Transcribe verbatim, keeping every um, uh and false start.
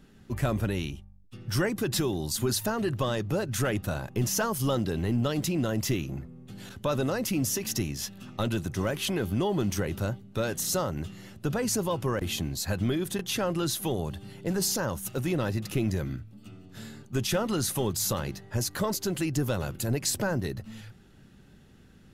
Company. Draper Tools was founded by Bert Draper in South London in nineteen nineteen. By the nineteen sixties, under the direction of Norman Draper, Bert's son, the base of operations had moved to Chandler's Ford in the south of the United Kingdom. The Chandler's Ford site has constantly developed and expanded,